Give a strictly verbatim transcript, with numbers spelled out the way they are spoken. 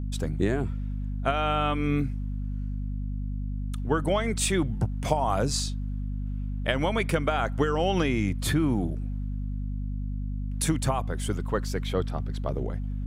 Interesting. Yeah. Um, we're going to pause, and when we come back, we're only two, two topics for the Quick Six Show topics, by the way.